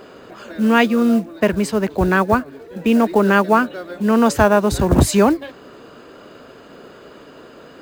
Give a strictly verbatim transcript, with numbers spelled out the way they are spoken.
No hay un permiso de Conagua, vino Conagua, no nos ha dado solución.